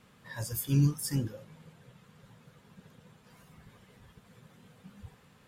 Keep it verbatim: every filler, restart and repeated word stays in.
has a female singer.